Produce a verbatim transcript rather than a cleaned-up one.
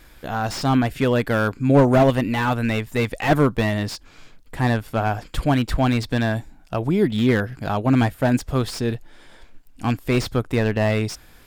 Uh, some I feel like are more relevant now than they've they've ever been. As kind of uh, twenty twenty has been a, a weird year. Uh, one of my friends posted on Facebook the other day,